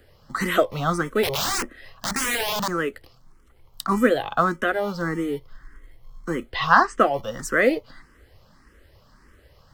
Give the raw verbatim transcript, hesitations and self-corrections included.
could help me. I was like, wait, what? I was like, over that. I thought I was already, like, past all this, right?